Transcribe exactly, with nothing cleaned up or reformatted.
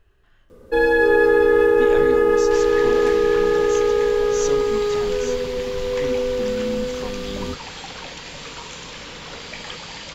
The area was covered in dust, so intense it could not be known from view.